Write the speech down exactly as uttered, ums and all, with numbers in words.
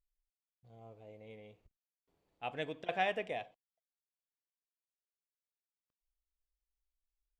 हाँ भाई, नहीं नहीं। आपने कुत्ता खाया था क्या?